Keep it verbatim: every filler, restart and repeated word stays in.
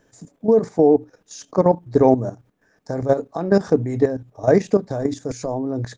spoorvol skropdromme, terwyl ander gebiede huis-tot-huis versamelings